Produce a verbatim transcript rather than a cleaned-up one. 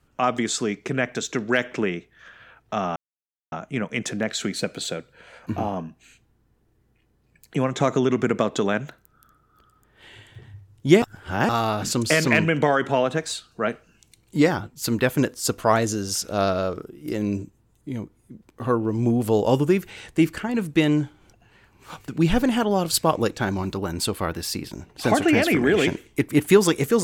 obviously connect us directly, uh, uh, you know, into next week's episode. Mm-hmm. Um, you want to talk a little bit about Delenn? Yeah, uh, some and, some and Minbari politics, right? Yeah, some definite surprises uh, in you know her removal. Although they've they've kind of been, we haven't had a lot of spotlight time on Delenn so far this season. Hardly any, really. It, it feels like it feels.